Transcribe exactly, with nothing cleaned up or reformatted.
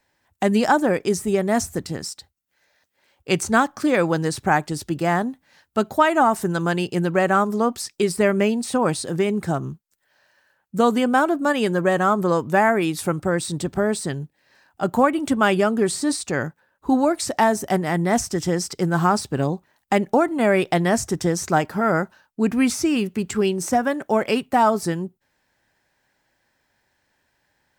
and the other is the anesthetist. It's not clear when this practice began, but quite often the money in the red envelopes is their main source of income. Though the amount of money in the red envelope varies from person to person, according to my younger sister, who works as an anesthetist in the hospital, an ordinary anesthetist like her would receive between seven or eight thousand